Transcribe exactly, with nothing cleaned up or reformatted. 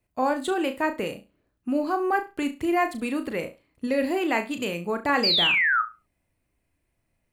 ᱚᱨᱡᱚ ᱞᱮᱠᱟᱛᱮ ᱢᱩᱦᱚᱢᱢᱚᱫᱽ ᱯᱨᱤᱛᱷᱤᱨᱟᱡᱽ ᱵᱤᱨᱩᱫᱽ ᱨᱮ ᱞᱟᱹᱲᱦᱟᱹᱭ ᱞᱟᱹᱜᱤᱫ ᱮ ᱜᱚᱴᱟ ᱞᱮᱫᱟ ᱾